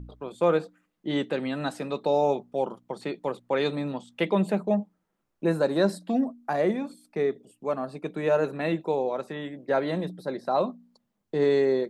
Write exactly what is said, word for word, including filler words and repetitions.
los profesores y terminan haciendo todo por, por, por, por ellos mismos. ¿Qué consejo les darías tú a ellos? Que, pues, bueno, ahora sí que tú ya eres médico, ahora sí ya bien y especializado. Eh,